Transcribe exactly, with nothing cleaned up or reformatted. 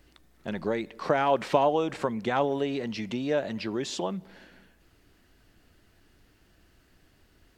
And a great crowd followed from Galilee and Judea and Jerusalem.